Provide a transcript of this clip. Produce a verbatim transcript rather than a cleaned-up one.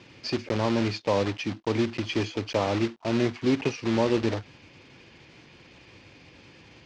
Diversi fenomeni storici, politici e sociali hanno influito sul modo di raccontare